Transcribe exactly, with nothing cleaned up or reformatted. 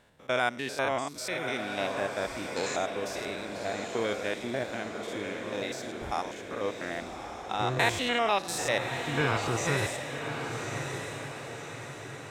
But I'm just um, saying that the people that were saying that who have had members who relates to the college program. Um, actually, you know what I'll just say? Yeah, that's it.